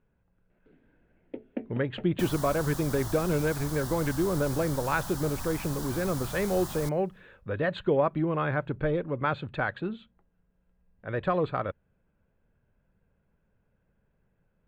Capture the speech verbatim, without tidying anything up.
who make speeches about everything they've done and everything they're going to do, and then blame the last administration that was in on the same old, same old. The debts go up. You and I have to pay it with massive taxes. And they tell us how to